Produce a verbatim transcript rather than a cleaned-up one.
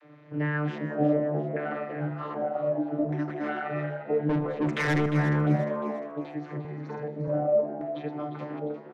Now she's old, she's carrying around, she's confused, she's not